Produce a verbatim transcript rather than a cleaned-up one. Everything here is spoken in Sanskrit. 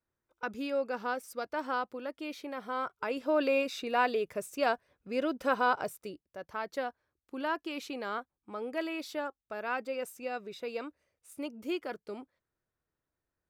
अभियोगः स्वतः पुलकेशिनः ऐहोले शिलालेखस्य विरुद्धः अस्ति तथा च पुलाकेशिना मङ्गलेश पराजयस्य विषयं स्निग्धीकर्तुं